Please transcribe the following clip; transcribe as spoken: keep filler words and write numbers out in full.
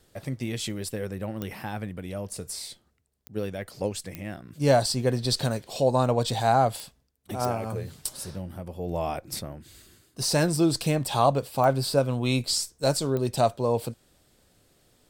I think the issue is there. They don't really have anybody else that's really that close to him. Yeah, so you got to just kind of hold on to what you have. Exactly. Um, so they don't have a whole lot. So the Sens lose Cam Talbot five to seven weeks. That's a really tough blow for.